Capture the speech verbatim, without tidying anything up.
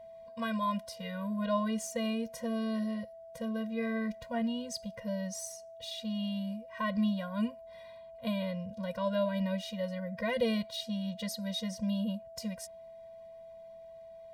my mom too would always say to to live your twenties because she had me young, and like although I know she doesn't regret it, she just wishes me to ex-